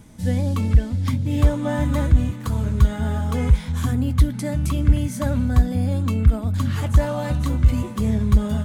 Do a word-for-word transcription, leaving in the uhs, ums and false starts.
Pendo, ndio maana niko nawe. Hani tutatimiza malengo hata watu pige mawe.